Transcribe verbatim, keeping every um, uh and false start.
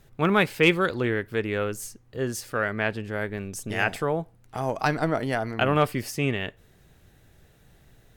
One of my favorite lyric videos is for Imagine Dragons' Natural. Yeah. Oh, I'm, I'm, yeah, I'm, I don't know if you've seen it.